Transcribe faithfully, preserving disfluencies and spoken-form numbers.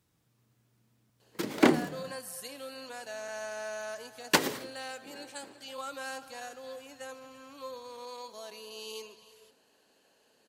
لا ننزل الملائكة إلا بالحق وما كانوا إذا